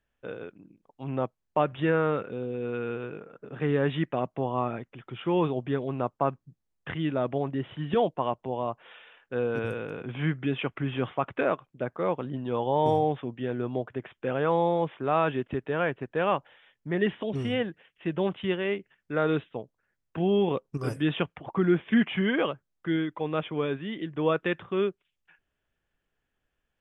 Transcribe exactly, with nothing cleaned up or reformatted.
euh, on n'a pas bien euh, réagi par rapport à quelque chose, ou bien on n'a pas pris la bonne décision par rapport à, Mhm. euh, vu bien sûr plusieurs facteurs, d'accord, Mhm. l'ignorance ou bien le manque d'expérience, l'âge, et cetera, et cetera. Mais Mhm. l'essentiel, c'est d'en tirer la leçon pour, euh, Ouais. bien sûr, pour que le futur que qu'on a choisi, il doit être